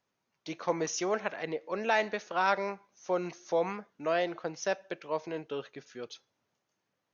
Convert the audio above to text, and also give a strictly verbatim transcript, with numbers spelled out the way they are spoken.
Die Kommission hat eine Online-Befragung von vom neuen Konzept Betroffenen durchgeführt.